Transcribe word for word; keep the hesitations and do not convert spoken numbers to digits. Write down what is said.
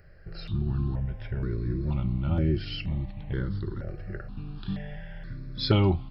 some more material. You want a nice smooth path around here. So